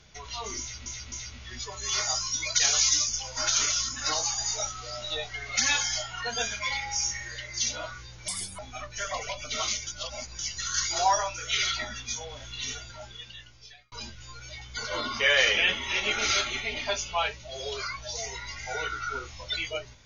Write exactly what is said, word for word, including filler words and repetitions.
Okay. And, and you can you can customize all of it. All of it for anybody.